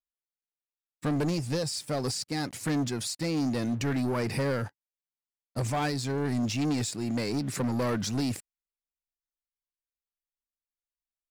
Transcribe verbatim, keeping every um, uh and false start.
From beneath this fell a scant fringe of stained and dirty white hair, a visor ingeniously made from a large leaf.